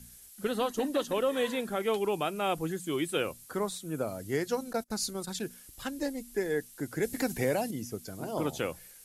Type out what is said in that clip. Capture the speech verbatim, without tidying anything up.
그래서 좀 더 저렴해진 가격으로 만나보실 수 있어요. 그렇습니다. 예전 같았으면 사실 팬데믹 때 그 그래픽카드 대란이 있었잖아요. 그렇죠.